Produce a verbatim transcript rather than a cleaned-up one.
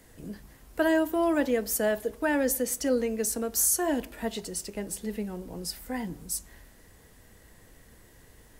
But I have already observed that whereas there still lingers some absurd prejudice against living on one's friends,